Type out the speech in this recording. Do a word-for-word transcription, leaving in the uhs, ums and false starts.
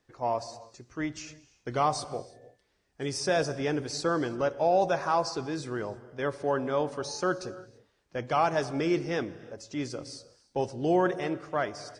the cost to preach the gospel. And he says at the end of his sermon, "Let all the house of Israel therefore know for certain that God has made him," that's Jesus, "both Lord and Christ,